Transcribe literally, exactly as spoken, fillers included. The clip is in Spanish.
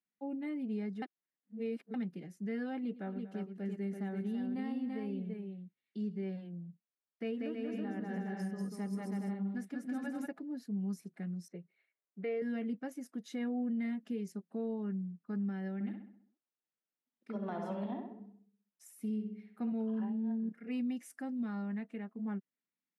Una diría yo, de, no, mentiras, de Dua Lipa, porque pues de Sabrina y de, y de Taylor, pues la verdad, no, o sea, no, no, no es que no me gusta como su música, no sé. De Dua Lipa sí escuché una que hizo con, con Madonna, que ¿Con me pareció, Madonna? sí, como Ah, un remix con Madonna que era como algo.